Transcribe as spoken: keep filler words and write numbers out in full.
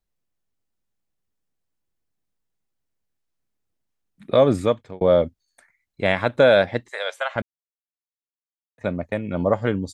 اه بالظبط. هو يعني حتى حته، بس انا حبيت لما كان لما راحوا للمستشفى